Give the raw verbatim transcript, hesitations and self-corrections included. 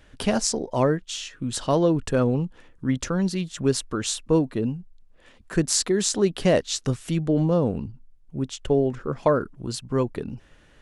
Castle arch, whose hollow tone returns each whisper spoken, could scarcely catch the feeble moan which told her heart was broken.